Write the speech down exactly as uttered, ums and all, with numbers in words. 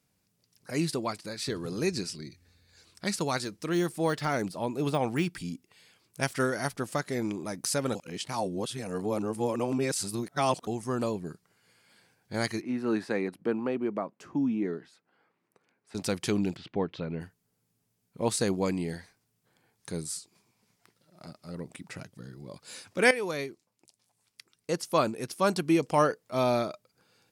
I used to watch that shit religiously. I used to watch it three or four times. On It was on repeat. After after fucking like seven over and over. And I could easily say it's been maybe about two years since I've tuned into SportsCenter. I'll say one year because I, I don't keep track very well. But anyway, it's fun. It's fun to be a part uh,